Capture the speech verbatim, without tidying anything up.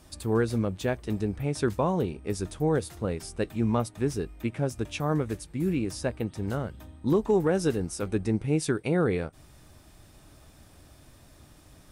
Tourism object in Denpasar, Bali is a tourist place that you must visit because the charm of its beauty is second to none. Local residents of the Denpasar area